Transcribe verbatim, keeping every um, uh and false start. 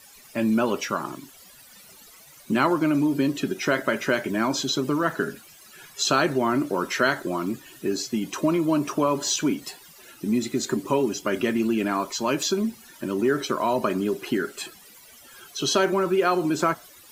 and mellotron. Now we're going to move into the track-by-track analysis of the record. Side one, or track one, is the twenty-one twelve Suite. The music is composed by Geddy Lee and Alex Lifeson, and the lyrics are all by Neil Peart. So side one of the album is